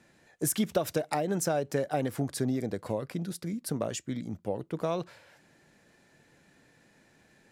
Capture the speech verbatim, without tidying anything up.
Es gibt auf der einen Seite eine funktionierende Korkindustrie, zum Beispiel in Portugal.